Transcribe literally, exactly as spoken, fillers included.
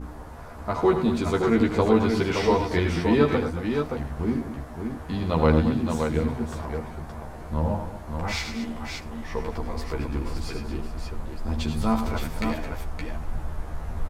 Охотники закрыли колодец решеткой из веток и навалили сверху. Но, но пошли, пошли, шепотом распорядился Сергей. Значит, завтра в пять.